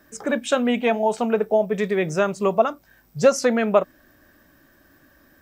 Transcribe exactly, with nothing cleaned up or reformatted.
Description మీకు ఏం అవసరం లేదు కాంపిటేటివ్ ఎగ్జామ్స్ లోపల. Just remember